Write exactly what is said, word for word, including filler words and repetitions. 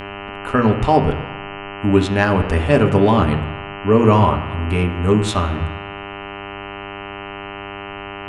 Colonel Talbot, who was now at the head of the line, rode on and gave no sign.